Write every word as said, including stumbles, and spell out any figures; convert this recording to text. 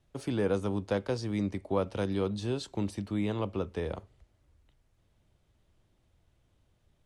Quatre fileres de butaques i vint-i-quatre llotges constituïen la platea.